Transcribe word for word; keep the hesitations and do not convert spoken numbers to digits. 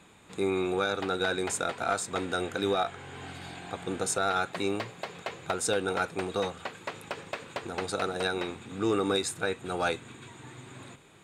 yung wire na galing sa taas bandang kaliwa papunta sa ating pulsar ng ating motor, na kung saan ay ang blue na may stripe na white.